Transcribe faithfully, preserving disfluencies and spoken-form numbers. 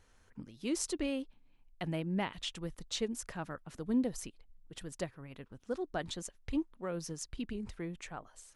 They used to be, and they matched with the chintz cover of the window seat, which was decorated with little bunches of pink roses peeping through trellis.